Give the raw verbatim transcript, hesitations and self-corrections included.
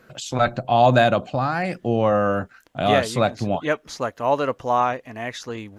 select all that apply, or uh, yeah, select one? Yep, select all that apply, and actually